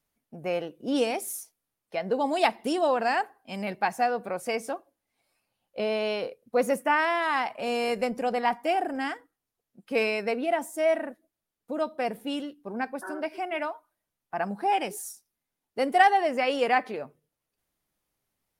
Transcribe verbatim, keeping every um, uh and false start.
del I E S, que anduvo muy activo, ¿verdad?, en el pasado proceso, eh, pues está eh, dentro de la terna que debiera ser puro perfil por una cuestión de género para mujeres. De entrada desde ahí, Heraclio,